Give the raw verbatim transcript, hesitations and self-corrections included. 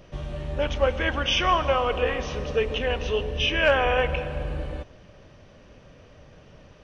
That's my favorite show nowadays since they canceled Jack.